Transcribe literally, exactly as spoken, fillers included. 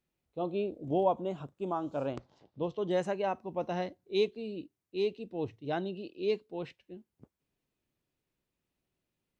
क्योंकि वो अपने हक की मांग कर रहे हैं। दोस्तों जैसा कि आपको पता है, एक ही एक ही पोस्ट यानी कि एक पोस्ट